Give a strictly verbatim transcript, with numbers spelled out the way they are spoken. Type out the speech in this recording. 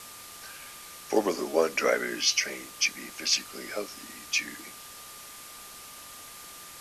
Formula One drivers train to be physically healthy too.